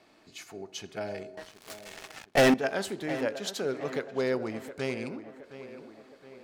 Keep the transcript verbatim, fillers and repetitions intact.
for today. And uh, as we do that, just to look at where we've been,